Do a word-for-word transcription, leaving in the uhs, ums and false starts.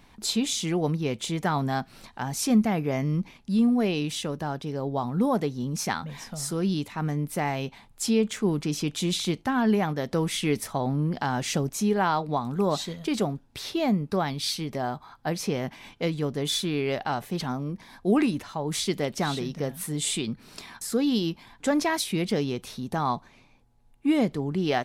其实我们也知道呢，呃，现代人因为受到这个网络的影响，所以他们在接触这些知识大量的都是从呃手机啦、网络这种片段式的，而且呃有的是呃非常无厘头式的这样的一个资讯。所以专家学者也提到，阅读力啊，